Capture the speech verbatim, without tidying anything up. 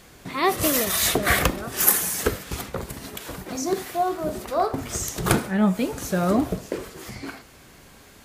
Packing is good enough. Is it filled with books? I don't think so.